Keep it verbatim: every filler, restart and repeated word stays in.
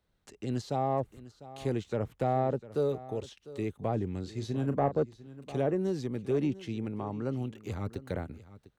تہٕ اِنصاف کھیلٕچ رفتار تہٕ کورسٕچ دیکھ بالہِ منٛز حصہٕ نِنہٕ باپتھ کھلاڑین ہٕنٛز ذمہٕ دٲری چھِ یِمن معاملن ہُنٛد احاطہٕ کران۔